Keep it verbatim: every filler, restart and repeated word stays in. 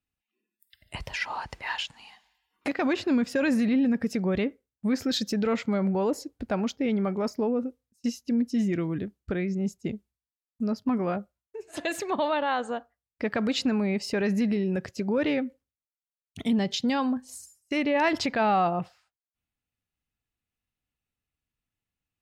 Это шоу «Отвяжные». Как обычно, мы все разделили на категории. Вы слышите дрожь в моем голосе, потому что я не могла слово «систематизировали» произнести. Но смогла. С восьмого раза. Как обычно, мы все разделили на категории. И начнем с сериальчиков.